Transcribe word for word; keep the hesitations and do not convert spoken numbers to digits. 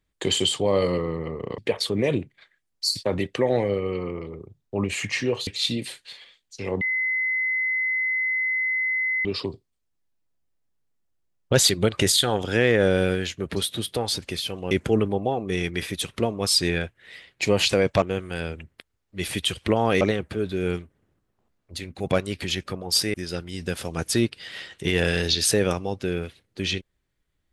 que ce soit euh, personnel, si tu as des plans euh, pour le futur, actifs, ce genre de choses. Ouais, c'est une bonne question. En vrai, euh, je me pose tout ce temps cette question, moi. Et pour le moment, mes, mes futurs plans, moi, c'est, euh, tu vois, je t'avais pas même euh, mes futurs plans et parler un peu de d'une compagnie que j'ai commencé, des amis d'informatique, et euh, j'essaie vraiment de, de